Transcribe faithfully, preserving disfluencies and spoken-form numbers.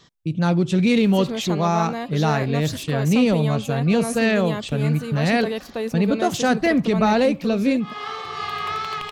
התנהגות של גילי מאוד קשורה אליי, לאיך שאני, או מה שאני עושה, או כשאני מתנהל, ואני בטוח שאתם כבעלי כלבים